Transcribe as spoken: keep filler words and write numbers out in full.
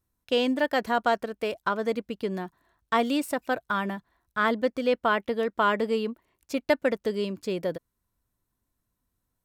കേന്ദ്ര കഥാപാത്രത്തെ അവതരിപ്പിക്കുന്ന അലി സഫർ ആണ് ആൽബത്തിലെ പാട്ടുകൾ പാടുകയും ചിട്ടപ്പെടുത്തുകയും ചെയ്തത്.